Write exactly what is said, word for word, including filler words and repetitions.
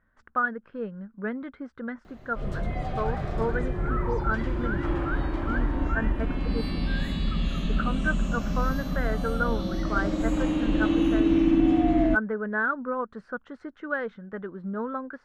by the king rendered his domestic government, both over his people and his ministry, easy and expeditious. The conduct of foreign affairs alone required effort and application, and they were now brought to such a situation that it was no longer